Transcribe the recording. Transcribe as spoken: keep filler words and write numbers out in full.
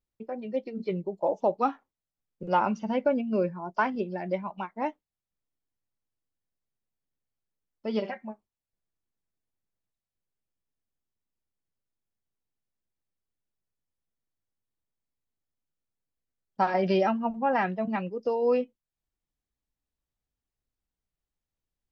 có những cái chương trình của cổ phục á, là ông sẽ thấy có những người họ tái hiện lại để họ mặc á. Bây giờ các tại vì ông không có làm trong ngành của tôi.